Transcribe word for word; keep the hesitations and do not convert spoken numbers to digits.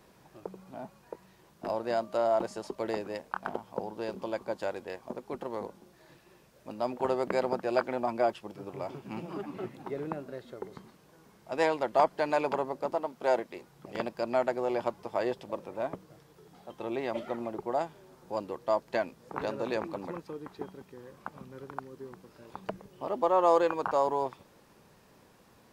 ಅವ್ರದ್ದೇ ಅಂತ R S S ಪಡೆ ಇದೆ, ಅವ್ರದ್ದೇ ಅಂತ ಲೆಕ್ಕಾಚಾರ ಇದೆ, ಅದಕ್ಕೆ ಕೊಟ್ಟಿರ್ಬೇಕು. ಮತ್ತು ನಮ್ಗೆ ಕೊಡಬೇಕಾದ್ರೆ ಮತ್ತೆ ಎಲ್ಲ ಕಡೆ ಹಂಗೆ ಹಾಕ್ಸ್ಬಿಡ್ತಿದ್ರಲ್ಲ. ಅದೇ ಹೇಳ್ದೆ, ಟಾಪ್ ಟೆನ್ನಲ್ಲಿ ಬರಬೇಕಂತ ನಮ್ಮ ಪ್ರಯಾರಿಟಿ. ಏನು ಕರ್ನಾಟಕದಲ್ಲಿ ಹತ್ತು ಹೈಯೆಸ್ಟ್ ಬರ್ತದೆ, ಅದರಲ್ಲಿ ಎಮ್ ಕನ್ಮಡಿ ಕೂಡ ಒಂದು ಟಾಪ್ ಟೆನ್ ಟೆನ್ದಲ್ಲಿ ಎಮ್ ಕನ್ಮಡಿ. ಅವರ ಬರೋರು ಅವ್ರೇನು ಮತ್ತು ಅವರು